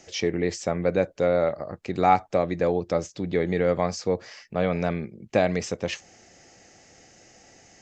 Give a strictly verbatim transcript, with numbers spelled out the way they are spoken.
sérülést szenvedett, aki látta a videót, az tudja, hogy miről van szó, nagyon nem természetes